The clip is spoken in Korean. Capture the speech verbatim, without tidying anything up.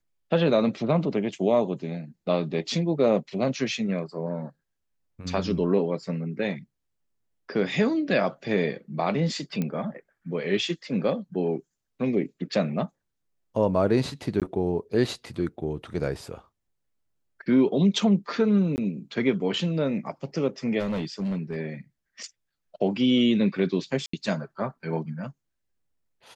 사실 나는 부산도 되게 좋아하거든. 나 내 친구가 부산 출신이어서 자주 음, 놀러 갔었는데 그 해운대 앞에 마린시티인가? 뭐 엘시티인가? 뭐 그런 거 있지 않나? 어, 마린시티도 있고, 엘시티도 있고, 두 개 다 있어. 그 엄청 큰 되게 멋있는 아파트 같은 게 하나 있었는데 거기는 그래도 살 수 있지 않을까? 백억이면?